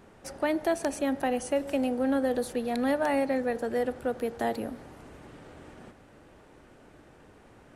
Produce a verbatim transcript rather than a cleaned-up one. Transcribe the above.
Las cuentas hacían parecer que ninguno de los Villanueva era el verdadero propietario.